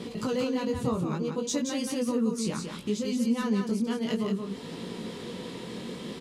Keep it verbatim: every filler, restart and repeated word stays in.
kolejna reforma. Niepotrzebna jest rewolucja. Jeżeli zmiany, to zmiany ewolucyjne.